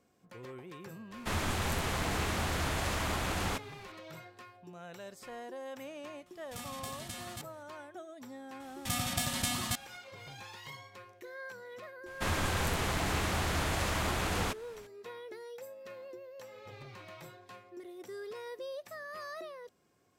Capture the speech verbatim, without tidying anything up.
മലർശരമേറ്റ മോഹമാണു ഞാൻ